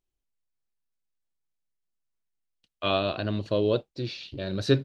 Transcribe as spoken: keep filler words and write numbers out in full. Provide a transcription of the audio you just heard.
آه انا ما فوتش يعني، ما سبت